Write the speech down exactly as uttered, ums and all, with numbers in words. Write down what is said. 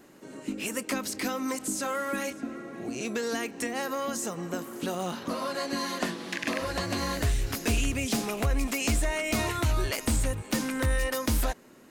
Hear the cops come, it's alright. We be like devils on the floor. Oh na na na, oh na na na. Baby, you're my one desire. Let's set the night on fire.